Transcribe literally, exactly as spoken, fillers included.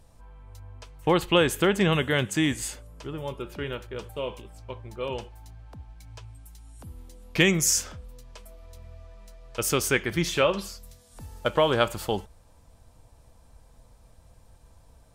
Fourth place, thirteen hundred guarantees. Really want the three and a half K up top. Let's fucking go. Kings. That's so sick. If he shoves, I probably have to fold.